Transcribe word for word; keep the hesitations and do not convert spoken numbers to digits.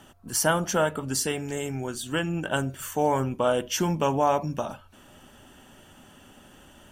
The soundtrack of the same name was written and performed by Chumbawamba.